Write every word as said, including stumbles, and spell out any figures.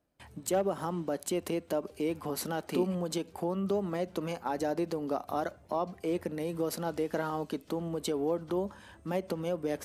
जब हम बच्चे थे तब एक घोषणा थी, तुम मुझे खून दो मैं तुम्हें आज़ादी दूंगा। और अब एक नई घोषणा देख रहा हूँ कि तुम मुझे वोट दो मैं तुम्हें वैक्सीन